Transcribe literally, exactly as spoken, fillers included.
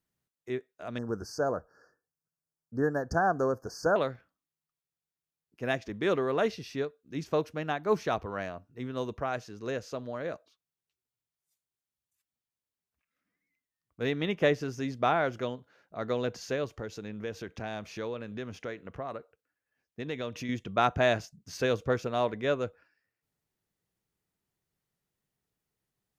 It, I mean, with the seller. During that time, though, if the seller can actually build a relationship, these folks may not go shop around, even though the price is less somewhere else. But in many cases, these buyers going, are going to let the salesperson invest their time showing and demonstrating the product. Then they're going to choose to bypass the salesperson altogether